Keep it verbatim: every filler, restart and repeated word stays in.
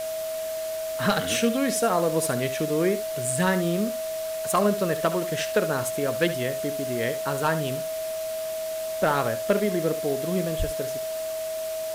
A čuduj sa, alebo sa nečuduj, za ním, Southampton je v tabuľke štrnásty a vedie P P D A a za ním práve prvý Liverpool, druhý Manchester City,